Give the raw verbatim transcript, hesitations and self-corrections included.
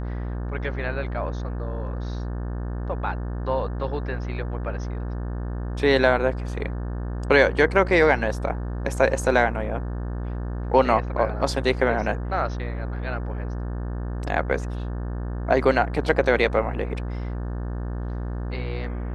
Porque al final del cabo son dos, topa, do- dos utensilios muy parecidos. Sí, la verdad es que sí. Pero yo, yo creo que yo gano esta. Esta, esta la gano yo. O Sí, no, esta la o, o ganas. sentís que me gané. Este, no, sí, gana, gana pues esta. Ah, pues. ¿Alguna? ¿Qué otra categoría podemos elegir? Em,